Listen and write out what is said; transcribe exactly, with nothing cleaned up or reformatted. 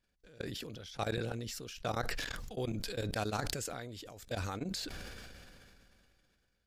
Ich unterscheide da nicht so stark und äh, da lag das eigentlich auf der Hand.